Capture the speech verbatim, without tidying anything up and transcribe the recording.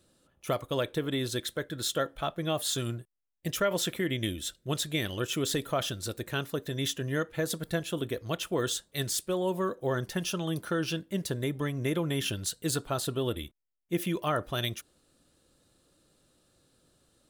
Tropical activity is expected to start popping off soon. In travel security news, once again, Alerts U S A cautions that the conflict in Eastern Europe has the potential to get much worse, and spillover or intentional incursion into neighboring NATO nations is a possibility. If you are planning